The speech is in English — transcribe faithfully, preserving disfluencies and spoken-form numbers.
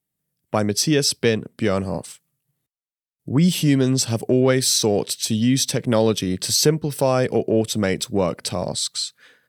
by Matthias Ben Bjørnhof. We humans have always sought to use technology to simplify or automate work tasks.